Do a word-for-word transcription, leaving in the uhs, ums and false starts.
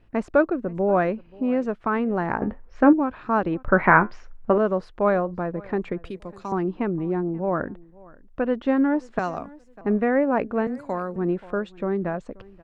I spoke of the boy. He is a fine lad, somewhat haughty, perhaps, a little spoiled by the country people calling him the young lord, but a generous fellow, and very like Glencore when he first joined us at